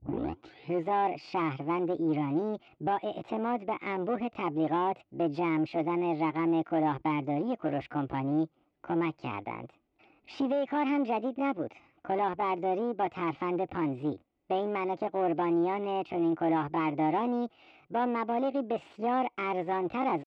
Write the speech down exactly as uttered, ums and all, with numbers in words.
هزار شهروند ایرانی با اعتماد به انبوه تبلیغات به جمع شدن رقم کلاهبرداری کوروش کمپانی کمک کردند. شیوه کار هم جدید نبود. کلاهبرداری با ترفند پانزی، به این معنی که قربانیان چنین کلاهبردارانی با مبالغی بسیار ارزانتر از